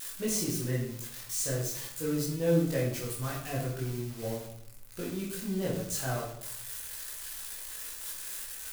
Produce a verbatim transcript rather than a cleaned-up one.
Missus Lynn says there is no danger of my ever being one, but you can never tell.